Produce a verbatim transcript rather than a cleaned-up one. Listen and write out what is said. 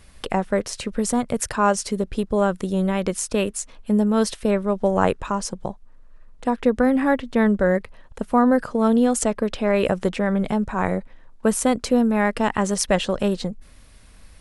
efforts to present its cause to the people of the United States in the most favorable light possible. Doctor Bernhard Dernberg, the former colonial secretary of the German Empire, was sent to America as a special agent.